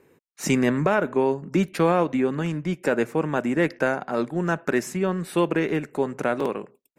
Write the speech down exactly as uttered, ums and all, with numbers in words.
Sin embargo, dicho audio no indica de forma directa alguna presión sobre el contralor.